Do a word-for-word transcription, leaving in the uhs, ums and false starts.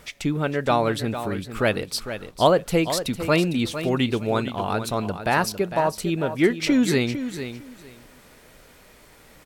two hundred dollars in free credits. All it takes to claim these forty to one odds on the basketball team of your choosing